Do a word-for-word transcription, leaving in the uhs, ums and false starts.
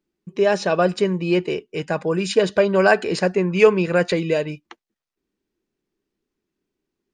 Agentea zabaltzen diete eta polizia espainolak esaten dio migratzaileari.